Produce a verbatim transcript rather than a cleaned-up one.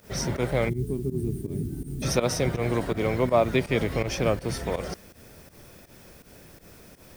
Sì, perché non importa cosa fai, ci sarà sempre un gruppo di Longobardi che riconoscerà il tuo sforzo.